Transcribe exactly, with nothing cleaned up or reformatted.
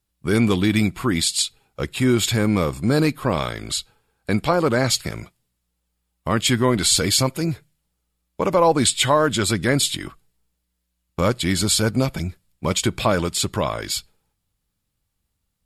Then the leading priests accused him of many crimes, and Pilate asked him, "Aren't you going to say something? What about all these charges against you?" But Jesus said nothing, much to Pilate's surprise.